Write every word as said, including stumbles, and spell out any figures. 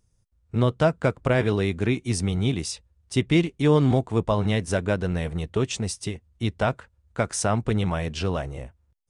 Но так как правила игры изменились, теперь и он мог выполнять загаданное в неточности и так, как сам понимает желание.